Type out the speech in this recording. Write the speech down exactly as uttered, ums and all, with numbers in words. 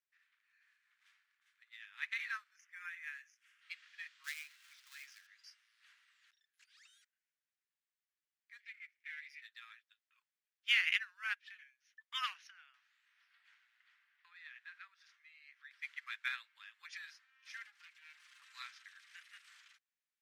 Yeah, I hate how this guy has infinite ranged lasers. Good thing it's very easy to dodge them, though. Yeah, interruptions. Awesome. Oh yeah, that, that was just me rethinking my battle plan, which is shoot him with a blaster.